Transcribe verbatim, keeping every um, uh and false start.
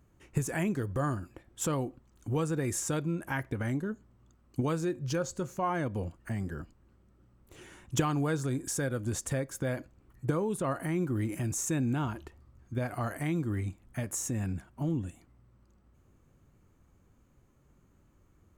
His anger burned. So was it a sudden act of anger? Was it justifiable anger? John Wesley said of this text that those are angry and sin not, that are angry at sin only.